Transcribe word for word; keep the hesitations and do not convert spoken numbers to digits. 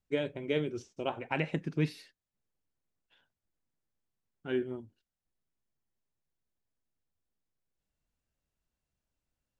جا- كان جامد الصراحه، عليه حته وش. ايوه.